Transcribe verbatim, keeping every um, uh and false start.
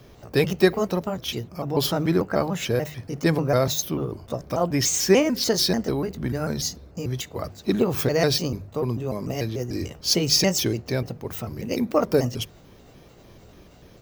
Tem que ter contrapartida. A Bolsa Família é o carro-chefe e teve um gasto total de cento e sessenta e oito bilhões em vinte e quatro. Ele oferece em torno de uma média de seiscentos e oitenta por família. É importante